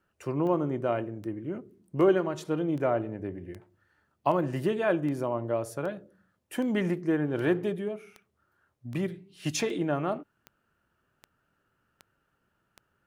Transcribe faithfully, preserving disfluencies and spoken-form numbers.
Turnuvanın idealini de biliyor. Böyle maçların idealini de biliyor. Ama lige geldiği zaman Galatasaray tüm bildiklerini reddediyor. Bir hiçe inanan